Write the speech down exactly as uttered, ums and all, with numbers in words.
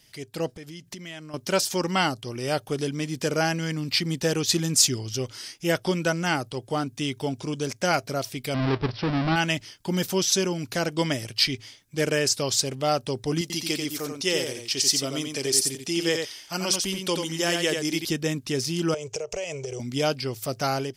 che troppe vittime hanno trasformato le acque del Mediterraneo in un cimitero silenzioso e ha condannato quanti con crudeltà trafficano le persone umane come fossero un cargo merci. Del resto ha osservato politiche di frontiere eccessivamente restrittive hanno spinto migliaia di richiedenti asilo a intraprendere un viaggio fatale